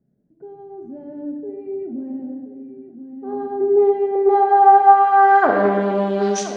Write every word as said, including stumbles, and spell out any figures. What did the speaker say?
Goes everywhere on their nose.